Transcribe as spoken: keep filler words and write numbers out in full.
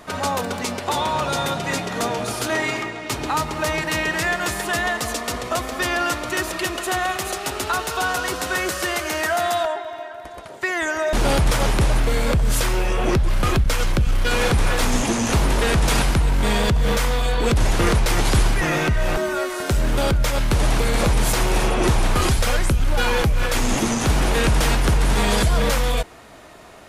Holding all of it closely, I played it innocent, a feel of discontent. I'm finally facing it all, fearless. First blood.